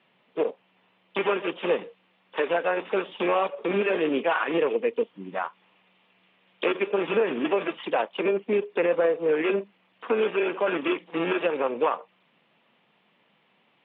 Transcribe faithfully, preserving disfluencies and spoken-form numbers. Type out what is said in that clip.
또 이번 조치는 대사관 철수와 국민의 의미가 아니라고 밝혔습니다. 에이피통신은 이번 조치가 최근 키ев 제네바에서 열린 통일교육권 및 국무장관과